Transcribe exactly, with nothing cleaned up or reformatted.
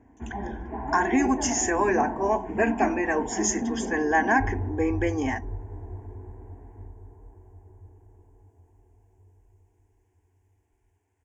Argi gutxi zegoelako, bertan behera utzi zituzten lanak behin-behinean.